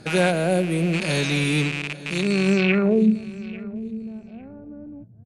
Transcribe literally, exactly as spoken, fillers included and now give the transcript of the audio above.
عذاب أليم.